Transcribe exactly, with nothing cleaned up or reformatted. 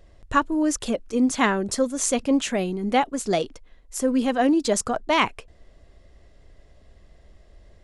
Papa was kept in town till the second train, and that was late, so we have only just got back.